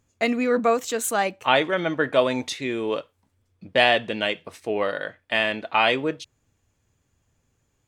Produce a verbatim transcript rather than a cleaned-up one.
And we were both just like... I remember going to bed the night before, and I would